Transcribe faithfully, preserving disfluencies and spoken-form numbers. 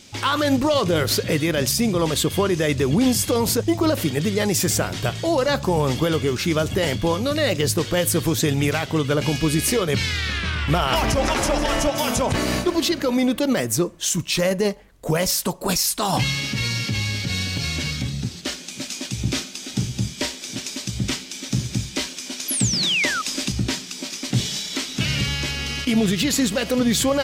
Amen Brothers, ed era il singolo messo fuori dai The Winstons in quella fine degli anni sessanta. Ora, con quello che usciva al tempo, non è che sto pezzo fosse il miracolo della composizione, ma dopo circa un minuto e mezzo succede questo questo. I musicisti smettono di suonare,